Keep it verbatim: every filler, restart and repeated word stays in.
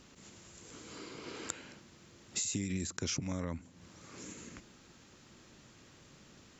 серии с кошмаром